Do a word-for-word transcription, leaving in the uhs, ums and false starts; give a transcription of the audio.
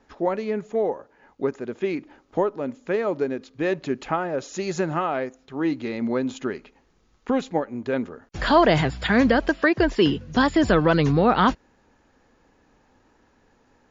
twenty and four. With the defeat, Portland failed in its bid to tie a season-high three-game win streak. Bruce Morton, Denver. COTA has turned up the frequency. Buses are running more often.